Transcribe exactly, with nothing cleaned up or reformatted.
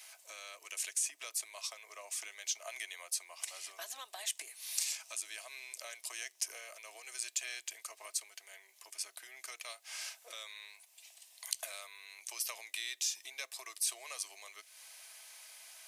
äh, oder flexibler zu machen oder auch für den Menschen angenehmer zu machen. Also, machen Sie mal ein Beispiel. Also wir haben ein Projekt äh, an der Ruhr-Universität in Kooperation mit dem Herrn Professor Kühlenkötter, ähm, ähm, wo es darum geht, in der Produktion, also wo man